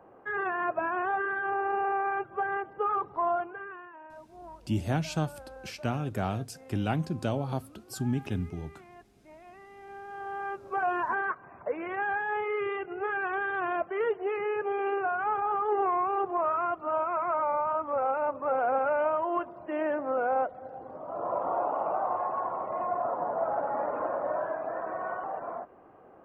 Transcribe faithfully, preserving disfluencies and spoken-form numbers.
Die Herrschaft Stargard gelangte dauerhaft zu Mecklenburg.